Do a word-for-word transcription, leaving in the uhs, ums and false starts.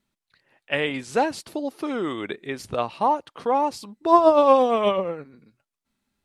A zestful food is the hot cross bun.